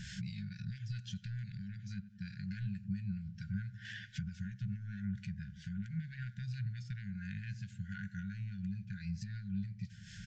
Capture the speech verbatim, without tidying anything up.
لحظه شيطان او لحظه جلت منه تمام فدفعته ان هو يعمل كده. فلما بيعتذر مثلا انا اسف وحقك عليا واللي انت عايزاه واللي انت